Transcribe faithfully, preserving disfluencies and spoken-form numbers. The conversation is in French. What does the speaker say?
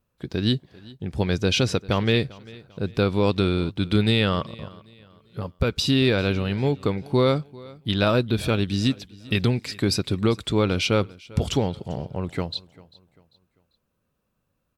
que tu as dit. Une promesse d'achat, ça permet d'avoir de, de donner un, un papier à l'agent immo comme quoi il arrête de faire les visites et donc que ça te bloque toi l'achat pour toi en, en, en l'occurrence.